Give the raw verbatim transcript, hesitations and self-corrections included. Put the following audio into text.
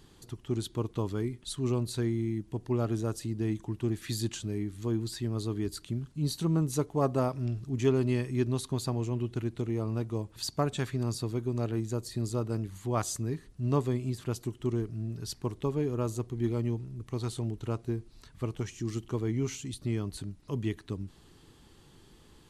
struktury sportowej służącej popularyzacji idei kultury fizycznej w województwie mazowieckim. Instrument zakłada udzielenie jednostkom samorządu terytorialnego wsparcia finansowego na realizację zadań własnych, nowej infrastruktury sportowej oraz zapobieganiu procesom utraty wartości użytkowej już istniejącym obiektom.